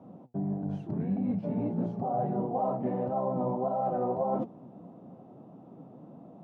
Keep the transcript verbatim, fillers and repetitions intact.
Sweet Jesus, while you're walking on the water,